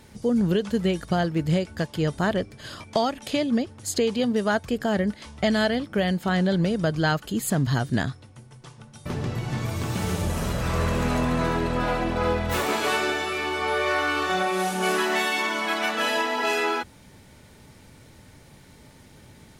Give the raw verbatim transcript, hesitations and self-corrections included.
पूर्ण वृद्ध देखभाल विधेयक का किया पारित। और खेल में स्टेडियम विवाद के कारण एनआरएल ग्रैंड फाइनल में बदलाव की संभावना।